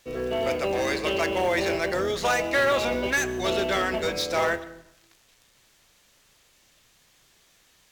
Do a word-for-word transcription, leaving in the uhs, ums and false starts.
But the boys looked like boys and the girls like girls, and that was a darn good start.